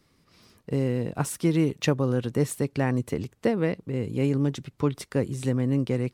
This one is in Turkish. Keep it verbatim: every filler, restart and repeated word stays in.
e, askeri çabaları destekler nitelikte ve e, yayılmacı bir politika izlemenin gerek